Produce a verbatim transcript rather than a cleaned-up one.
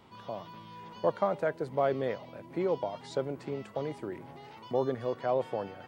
dot com or contact us by mail at P O Box seventeen twenty-three, Morgan Hill, California